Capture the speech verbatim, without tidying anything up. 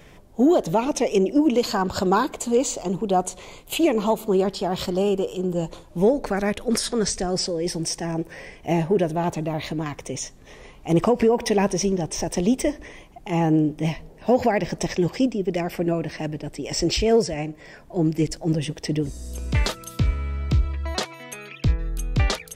Hoe het water in uw lichaam gemaakt is en hoe dat vier komma vijf miljard jaar geleden in de wolk waaruit ons zonnestelsel is ontstaan, eh, hoe dat water daar gemaakt is. En ik hoop u ook te laten zien dat satellieten en de hoogwaardige technologie die we daarvoor nodig hebben, dat die essentieel zijn om dit onderzoek te doen.